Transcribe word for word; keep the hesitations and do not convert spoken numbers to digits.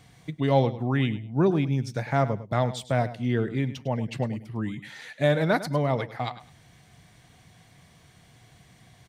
think we all agree really needs to have a bounce back year in twenty twenty-three. And, and that's Mo Alley-Cox.